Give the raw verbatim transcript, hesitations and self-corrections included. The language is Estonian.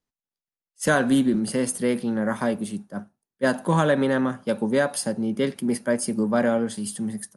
Seal viibimise eest reeglina raha ei küsita. Pead kohale minema ja kui veab, saad nii telkimisplatsi kui varjualuse istumiseks